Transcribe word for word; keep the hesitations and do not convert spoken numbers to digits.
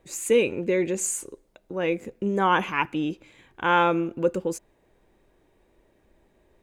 sing. They're just like not happy um, with the whole